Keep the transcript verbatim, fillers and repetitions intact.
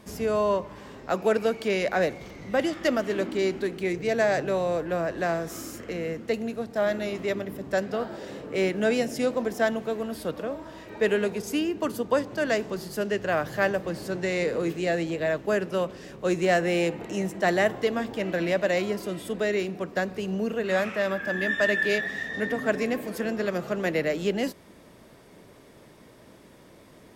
Ha sido acuerdos que, a ver, varios temas de los que, que hoy día la, lo, lo, las eh, técnicos estaban hoy día manifestando eh, no habían sido conversadas nunca con nosotros, pero lo que sí, por supuesto, la disposición de trabajar, la disposición de hoy día de llegar a acuerdos, hoy día de instalar temas que en realidad para ellas son súper importantes y muy relevantes además también para que nuestros jardines funcionen de la mejor manera. Y en eso